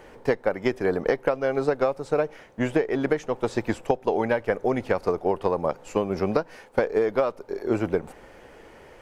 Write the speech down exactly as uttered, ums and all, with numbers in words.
Tekrar getirelim ekranlarınıza. Galatasaray yüzde elli beş nokta sekiz topla oynarken on iki haftalık ortalama sonucunda Galatasaray özür dilerim.